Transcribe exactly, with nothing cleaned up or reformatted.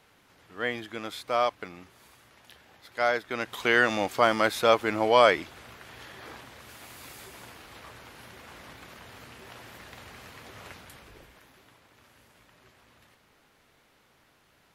The rain's gonna stop and the sky's gonna clear and I'm gonna find myself in Hawaii.